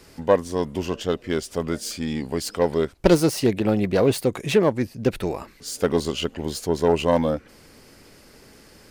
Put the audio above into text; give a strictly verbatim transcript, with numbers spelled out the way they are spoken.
Bardzo dużo czerpie z tradycji wojskowych. Prezes Jagiellonii Białystok Ziemowit Deptuła. Z tego, że klub został założony